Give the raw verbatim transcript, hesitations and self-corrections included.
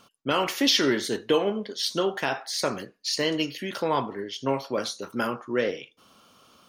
Mount Fisher is a domed, snow-capped summit standing three kilometers northwest of Mount Ray.